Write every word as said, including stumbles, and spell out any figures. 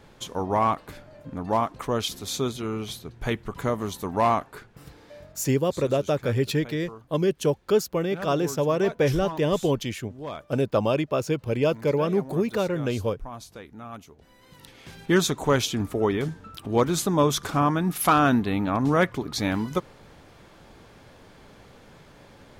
or rock, and the rock crushed the scissors, the paper covers the rock. સેવા પ્રદાતા કહે છે કે અમે ચોક્કસપણે કાલે સવારે પહેલા ત્યાં પહોંચીશું અને તમારી પાસે ફરિયાદ કરવાનું કોઈ કારણ નહીં હોય. Here's a question for you. What is the most common finding on rectal exam of the